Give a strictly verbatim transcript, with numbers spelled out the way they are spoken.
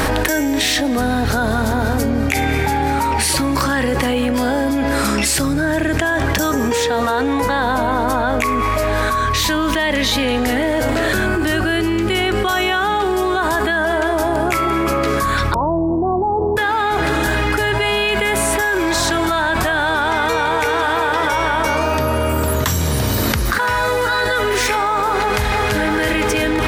тыншымаған, сұңқардаймын сонарда тұмшаланған. Жылдар жеңіп бүгінде баяуладым, айналамда көбейді сыншылады. Қалғаным жоқ өмірден